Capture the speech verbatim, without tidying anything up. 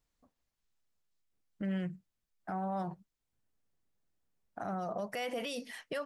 Ừ. Ồ. Ờ, ok thế thì yêu